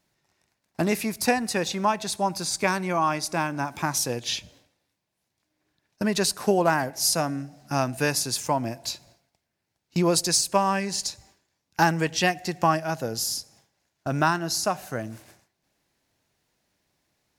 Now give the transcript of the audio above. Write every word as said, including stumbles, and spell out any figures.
And if you've turned to it, you might just want to scan your eyes down that passage. Let me just call out some um, verses from it. He was despised and rejected by others, a man of suffering